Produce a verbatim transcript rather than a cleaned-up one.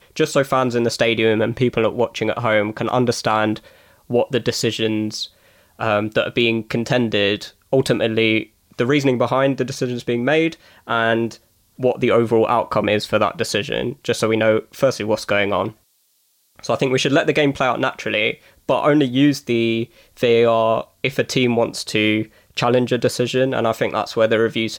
just so fans in the stadium and people watching at home can understand what the decisions um, that are being contended, ultimately the reasoning behind the decisions being made and what the overall outcome is for that decision, just so we know, firstly, what's going on. So I think we should let the game play out naturally, but only use the V A R if a team wants to challenge a decision, and I think that's where the reviews